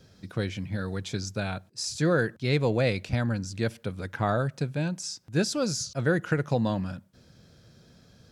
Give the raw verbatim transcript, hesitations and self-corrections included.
equation here, which is that Stewart gave away Cameron's gift of the car to Vince. This was a very critical moment.